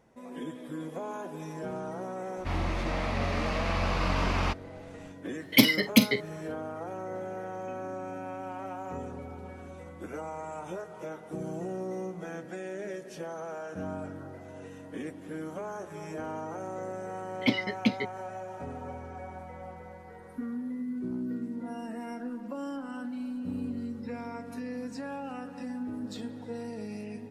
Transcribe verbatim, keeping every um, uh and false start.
मेहरबानी जाते जाते मुझ पे